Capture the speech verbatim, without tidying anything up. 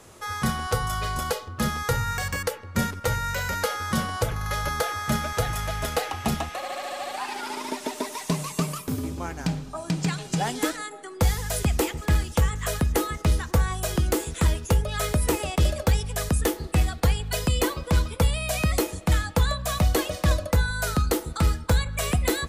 Gimana? Lanjut.